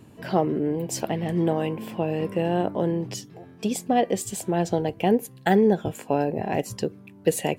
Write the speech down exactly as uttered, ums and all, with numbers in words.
Willkommen zu einer neuen Folge und diesmal ist es mal so eine ganz andere Folge, als du bisher